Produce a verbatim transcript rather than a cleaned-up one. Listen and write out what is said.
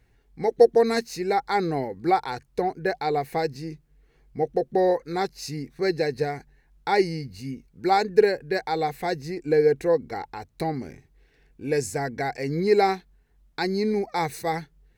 Mɔkpɔkpɔ na tsi la anɔ blaatɔ̃ ɖe alafa dzi. Mɔkpɔkpɔ na tsi ƒe dzadza ayi dzi blaadre ɖe alafa dzi le ɣetrɔ ga atɔ̃ me. Le zã ga enyi la, anyinu afa.